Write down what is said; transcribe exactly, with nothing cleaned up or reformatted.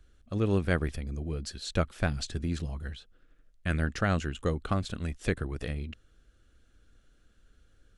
A little of everything in the woods is stuck fast to these loggers, and their trousers grow constantly thicker with age.